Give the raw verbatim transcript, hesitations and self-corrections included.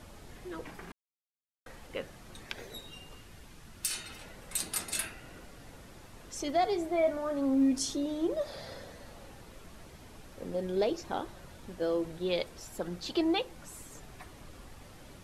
Nope. Good. So that is their morning routine. And then later, they'll get some chicken necks